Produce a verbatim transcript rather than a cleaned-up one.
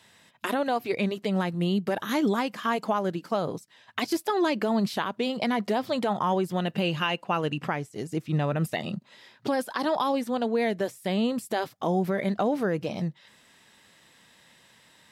I don't know if you're anything like me, but I like high quality clothes. I just don't like going shopping, and I definitely don't always want to pay high quality prices, if you know what I'm saying. Plus, I don't always want to wear the same stuff over and over again.